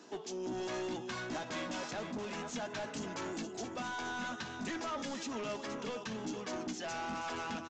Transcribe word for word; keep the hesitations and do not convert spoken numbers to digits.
kapena chakulitsa katundu kuba ndima muchula kutotulutsa